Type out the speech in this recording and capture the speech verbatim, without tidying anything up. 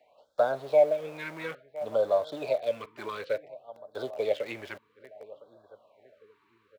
pään sisällä ongelmia, niin meillä on siihen ammattilaiset, ja sitten jos on ihmisen